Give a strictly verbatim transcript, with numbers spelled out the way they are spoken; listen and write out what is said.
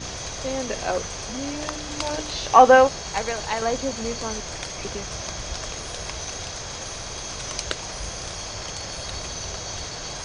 stand out too much. Although I really I like his new song.